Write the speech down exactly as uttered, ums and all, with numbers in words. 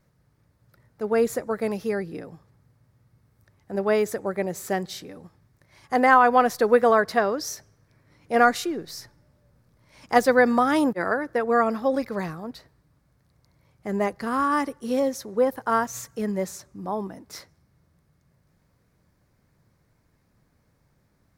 the ways that we're going to hear you, and the ways that we're going to sense you. And now I want us to wiggle our toes in our shoes as a reminder that we're on holy ground and that God is with us in this moment.